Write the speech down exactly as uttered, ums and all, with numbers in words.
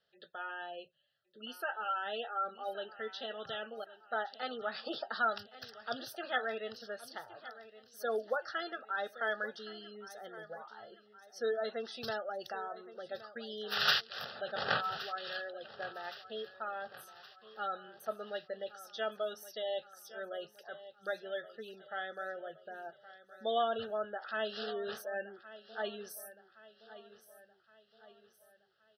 by Lisa I. Um, I'll link her channel down below. But anyway, um, I'm just going to get right into this tag. So what kind of eye primer do you use and why? So I think she meant like um, like a cream, like a matte liner, like the MAC paint pots, um, something like the N Y X Jumbo Sticks, or like a regular cream primer, like the Milani one that I use, and I use, I use,